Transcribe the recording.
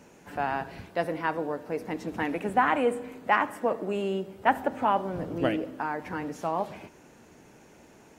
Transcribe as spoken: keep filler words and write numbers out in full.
Uh, doesn't have a workplace pension plan, because that is that's what we that's the problem that we right. are trying to solve.